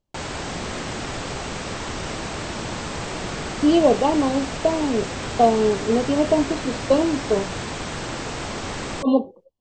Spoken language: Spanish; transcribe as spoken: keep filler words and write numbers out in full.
Sí, ¿verdad? No es tan, tan, no tiene tanto sustento. Como,